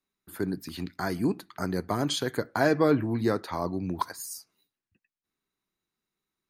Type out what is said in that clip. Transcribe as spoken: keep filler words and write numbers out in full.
Er befindet sich in Aiud an der Bahnstrecke Alba Iulia–Târgu Mureș.